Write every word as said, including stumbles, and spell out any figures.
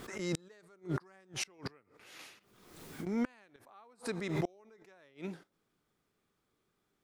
eleven grandchildren. Man, if I was to be born again,